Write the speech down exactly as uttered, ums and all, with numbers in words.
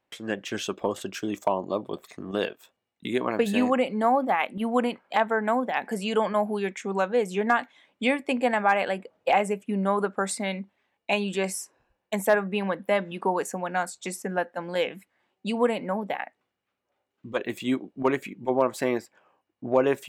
that you're supposed to truly fall in love with can live. You get what I'm but saying? But you wouldn't know that. You wouldn't ever know that because you don't know who your true love is. You're not, you're thinking about it like as if you know the person and you just, instead of being with them, you go with someone else just to let them live. You wouldn't know that. But if you, what if you, but what I'm saying is, what if